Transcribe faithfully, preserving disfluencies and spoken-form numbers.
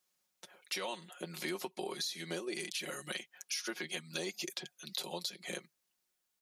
John and the other boys humiliate Jeremy, stripping him naked and taunting him.